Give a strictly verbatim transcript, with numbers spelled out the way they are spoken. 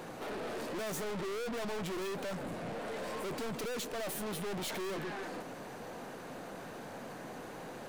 lesão do ombro e a mão direita. Eu tenho três parafusos no ombro esquerdo.